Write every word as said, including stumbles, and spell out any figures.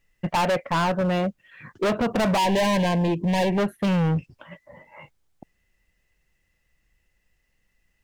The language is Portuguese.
é caro, né? Eu tô trabalhando, amigo, mas assim,